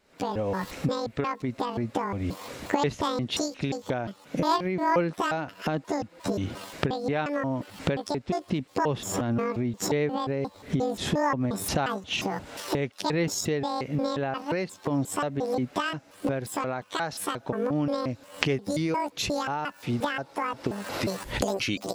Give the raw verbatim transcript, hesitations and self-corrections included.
però nei propri territori. Questa enciclica è rivolta a tutti. Preghiamo perché tutti possano ricevere il suo messaggio e crescere nella responsabilità verso la cassa comune che Dio ci ha affidato a tutti.